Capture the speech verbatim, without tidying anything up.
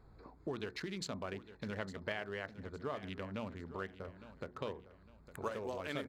Or they're treating somebody and they're having a bad reaction to the drug, and you don't know until you break the, the code. Right. Well, and it,